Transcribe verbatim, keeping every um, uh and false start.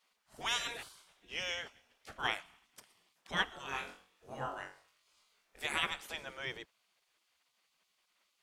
when you pray. Part one, War Room. If you haven't seen the movie,